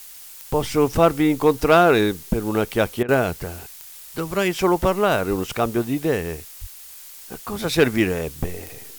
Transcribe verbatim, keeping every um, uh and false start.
Posso farvi incontrare per una chiacchierata. Dovrei solo parlare, uno scambio di idee. A cosa servirebbe?